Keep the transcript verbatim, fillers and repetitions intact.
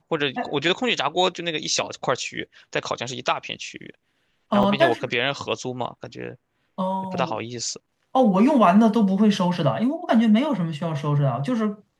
或者我觉得空气炸锅就那个一小块区域，在烤箱是一大片区域，然后并且我哦但是跟别人合租嘛，感觉也不大哦好意思。哦，我用完的都不会收拾的，因为我感觉没有什么需要收拾的，就是